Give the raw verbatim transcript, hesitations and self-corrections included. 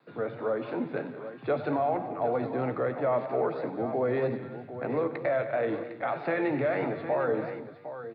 Restorations, and Justin Malden always doing a great job for us, and we'll go ahead and look at a outstanding game as far as